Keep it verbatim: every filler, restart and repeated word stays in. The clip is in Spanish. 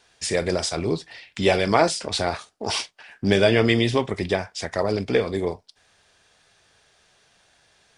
necesidad de la salud y además, o sea, me daño a mí mismo porque ya se acaba el empleo. Digo,